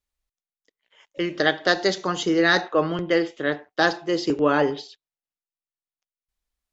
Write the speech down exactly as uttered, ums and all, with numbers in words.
El tractat és considerat com un dels tractats desiguals.